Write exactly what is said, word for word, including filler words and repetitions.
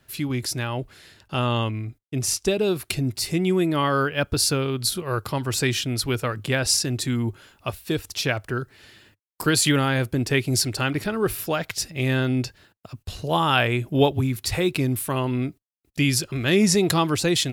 a few weeks now. Um, instead of continuing our episodes or conversations with our guests into a fifth chapter, Chris, you and I have been taking some time to kind of reflect and apply what we've taken from these amazing conversations